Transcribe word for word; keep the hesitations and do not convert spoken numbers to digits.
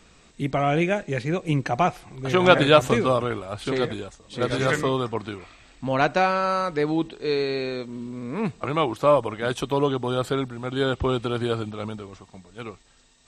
y para la Liga, y ha sido incapaz de ha sido un gatillazo en toda regla, ha sido sí, un gatillazo, sí, un gatillazo sí. deportivo. Morata, debut... Eh... A mí me ha gustado, porque ha hecho todo lo que podía hacer el primer día después de tres días de entrenamiento con sus compañeros.